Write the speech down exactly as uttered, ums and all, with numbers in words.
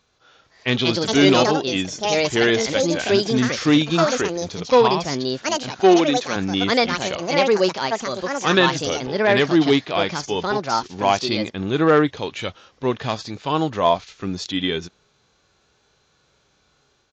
Angela's, Angela's debut novel, novel is Precarious Spectre, and it's an intriguing trip into the past and forward into our near future. And every week I explore books, writing, and literary and every week I explore books, writing, and literary culture, broadcasting Final Draft from the studios.